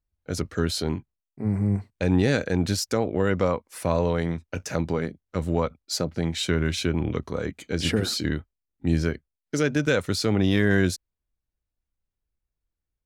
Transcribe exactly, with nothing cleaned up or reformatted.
as a person. Mm-hmm. And yeah, and just don't worry about following a template of what something should or shouldn't look like as you sure. pursue music. Because I did that for so many years.